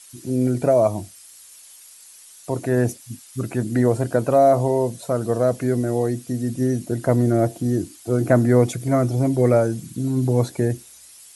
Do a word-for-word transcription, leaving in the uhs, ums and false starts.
en el trabajo, porque, es- porque vivo cerca del trabajo, salgo rápido, me voy, ti, ti, ti, el camino de aquí, en cambio ocho kilómetros en bola, en un bosque.